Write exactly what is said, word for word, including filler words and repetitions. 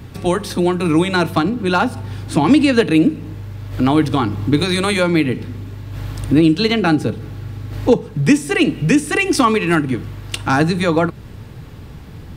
Sports who want to ruin our fun will ask, Swami gave that ring, and now it's gone, because you know you have made it. The intelligent answer. Oh, this ring, this ring Swami did not give. As if you have got